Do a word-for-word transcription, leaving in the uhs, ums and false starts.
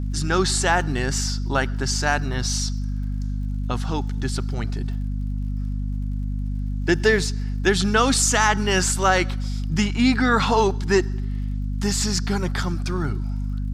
There's no sadness like the sadness of hope disappointed. That there's there's no sadness like the eager hope that this is going to come through.